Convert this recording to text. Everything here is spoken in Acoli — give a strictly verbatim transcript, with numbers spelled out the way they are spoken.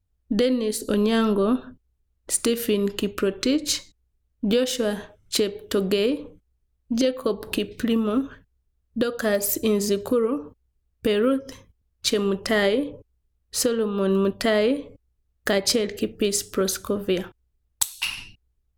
Dennis Onyango, Stephen Kiprotich, Joshua Cheptogei, Jacob Kiplimo, Dorcas Inzikuru, Peruth Chemutai, Solomon Mutai kaachiel gi Peace Proscovia.